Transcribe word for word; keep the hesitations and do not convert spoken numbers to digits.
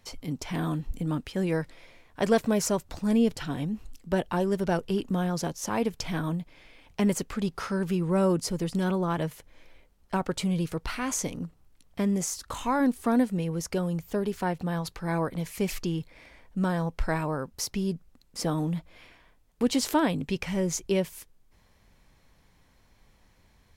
in town in Montpelier, I'd left myself plenty of time, but I live about eight miles outside of town, and it's a pretty curvy road, so there's not a lot of opportunity for passing. And this car in front of me was going thirty-five miles per hour in a fifty mile per hour speed zone, which is fine because if